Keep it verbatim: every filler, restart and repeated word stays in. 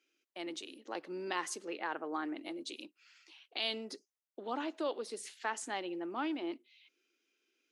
energy, like massively out of alignment energy. And what I thought was just fascinating in the moment,